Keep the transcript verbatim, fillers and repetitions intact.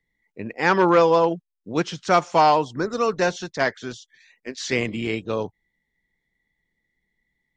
in Amarillo, Wichita Falls, Midland, Odessa, Texas, and San Diego.